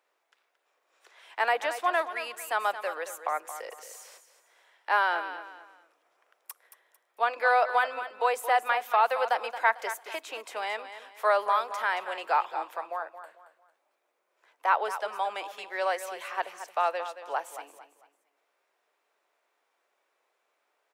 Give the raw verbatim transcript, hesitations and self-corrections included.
And I just want to read some of the responses. Um, one girl, one boy said, my father would let me practice pitching to him for a long time when he got home from work. That was the moment he realized he had his father's blessing.